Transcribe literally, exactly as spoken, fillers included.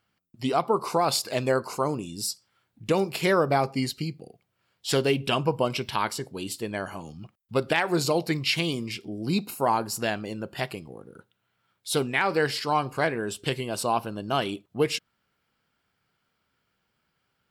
the upper crust and their cronies don't care about these people. So they dump a bunch of toxic waste in their home, but that resulting change leapfrogs them in the pecking order. So now they're strong predators picking us off in the night, which